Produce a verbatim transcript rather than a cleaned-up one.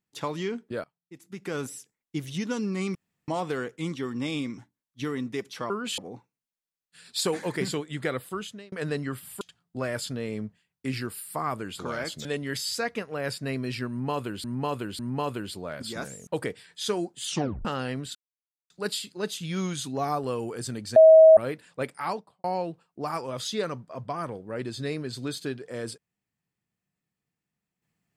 tell you? Yeah. It's because if you don't name mother in your name, you're in deep trouble. So, okay, so you've got a first name, and then your first last name is your father's Correct. last name. And then your second last name is your mother's mother's mother's last yes. name. Okay, so sometimes let's let's use Lalo as an example, right? Like I'll call Lalo, I'll see on a, a bottle, right? His name is listed as